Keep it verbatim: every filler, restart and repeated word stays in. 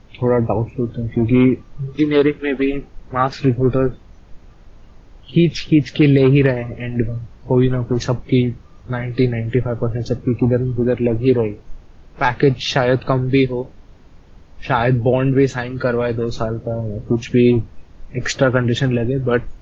थोड़ा डाउटफुल था, क्योंकि इंजीनियरिंग में भी मास रिक्रूटर खींच खींच के ले ही रहे हैं एंड में, कोई ना कोई सबकी नाइंटी नाइंटी फाइव परसेंट सबकी किधर उधर लग ही रही। पैकेज शायद कम भी हो, शायद बॉन्ड भी साइन करवाए दो साल का, कुछ भी एक्स्ट्रा कंडीशन लगे, बट